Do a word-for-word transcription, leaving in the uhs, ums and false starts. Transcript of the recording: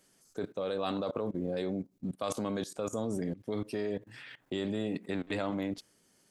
escritório e lá não dá pra ouvir. Aí eu faço uma meditaçãozinha, porque ele, ele realmente